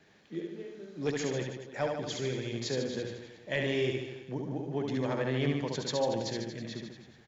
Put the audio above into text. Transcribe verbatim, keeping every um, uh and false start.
literally help us really in terms of any, w- would you have any input at all into into